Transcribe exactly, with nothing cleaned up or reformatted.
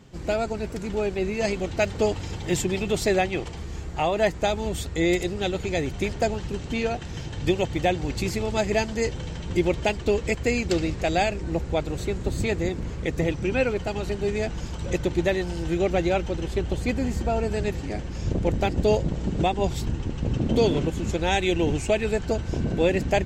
Estaba con este tipo de medidas y por tanto en su minuto se dañó. Ahora estamos eh, en una lógica distinta, constructiva, de un hospital muchísimo más grande y por tanto este hito de instalar los cuatrocientos siete, este es el primero que estamos haciendo hoy día, este hospital en rigor va a llevar cuatrocientos siete disipadores de energía, por tanto vamos todos los funcionarios, los usuarios de esto, poder estar